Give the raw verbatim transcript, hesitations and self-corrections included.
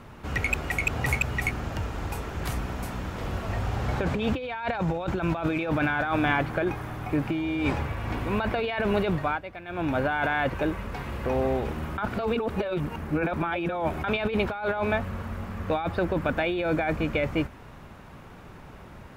तो ठीक है यार, बहुत लंबा वीडियो बना रहा हूँ मैं आजकल, क्योंकि मतलब यार मुझे बातें करने में मज़ा आ रहा है आजकल। तो आप तो भी हम अभी निकाल रहा हूँ मैं, तो आप सबको पता ही होगा कि कैसी